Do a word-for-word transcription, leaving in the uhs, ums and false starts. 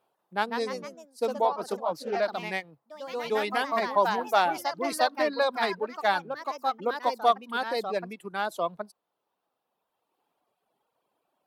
หนังหนึ่งซึ่งบ่ประสงค์ออกชื่อและตำแหน่งโดยหนังให้ข้อมูลว่าบริษัทได้เริ่มให้บริการรถก๊อกๆมาแต่เดือนมิถุนายนสองพัน